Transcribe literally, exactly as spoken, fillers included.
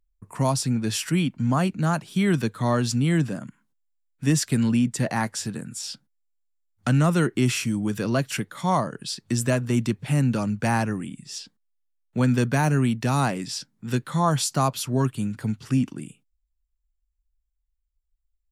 crossing the street might not hear the cars near them. This can lead to accidents. Another issue with electric cars is that they depend on batteries. When the battery dies, the car stops working completely.